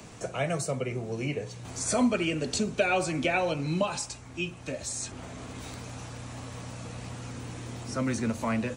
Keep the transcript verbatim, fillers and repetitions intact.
I know somebody who will eat it. Somebody in the two thousand gallon must eat this. Somebody's gonna find it.